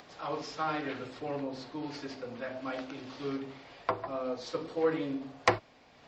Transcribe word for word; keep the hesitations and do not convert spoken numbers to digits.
outside of the formal school system that might include uh, supporting